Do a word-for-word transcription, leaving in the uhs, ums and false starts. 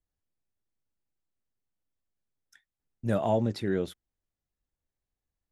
No, all materials